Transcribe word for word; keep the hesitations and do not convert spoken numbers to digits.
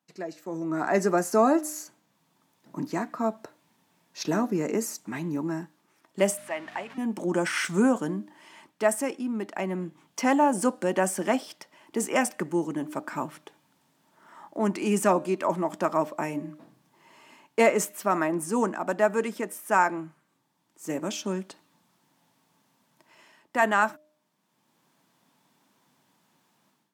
gleich vor Hunger, also was soll's? Und Jakob, schlau wie er ist, mein Junge, lässt seinen eigenen Bruder schwören, dass er ihm mit einem Teller Suppe das Recht des Erstgeborenen verkauft. Und Esau geht auch noch darauf ein. Er ist zwar mein Sohn, aber da würde ich jetzt sagen, selber schuld. Danach